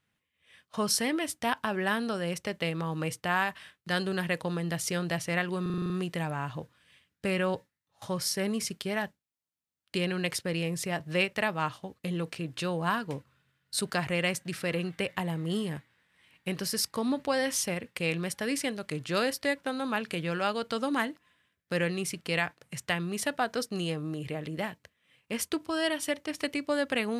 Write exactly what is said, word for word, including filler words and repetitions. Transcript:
José me está hablando de este tema o me está dando una recomendación de hacer algo en mi trabajo, pero José ni siquiera tiene una experiencia de trabajo en lo que yo hago. Su carrera es diferente a la mía. Entonces, ¿cómo puede ser que él me está diciendo que yo estoy actuando mal, que yo lo hago todo mal, pero él ni siquiera está en mis zapatos ni en mi realidad? Es tu poder hacerte este tipo de preguntas.